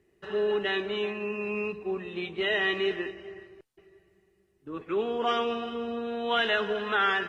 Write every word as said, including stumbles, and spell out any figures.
من كل جانب دحورا ولهم عذاب